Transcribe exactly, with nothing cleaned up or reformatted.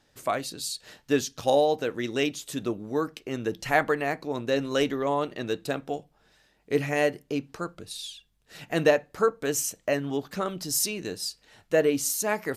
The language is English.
sacrifices. This call that relates to the work in the tabernacle and then later on in the temple, it had a purpose. And that purpose, and we'll come to see this, that a sacrifice